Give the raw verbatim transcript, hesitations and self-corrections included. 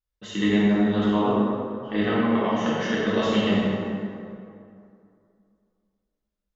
сөйләгәннәрне язгалап, хәйран калып акча эшләп ятасың икән, ди.